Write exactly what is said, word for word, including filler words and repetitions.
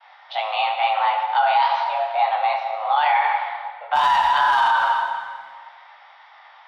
me and being like, oh yes, you would be an amazing lawyer, but, um,